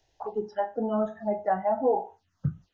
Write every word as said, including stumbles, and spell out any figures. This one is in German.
Die Treppengenauigkeit der Herr hoch.